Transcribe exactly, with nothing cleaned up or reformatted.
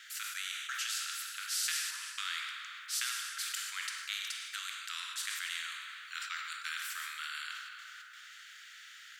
for the purchase of uh, Cineworld buying Soundworks for two point eight billion dollars. Good video uh, uh, from uh,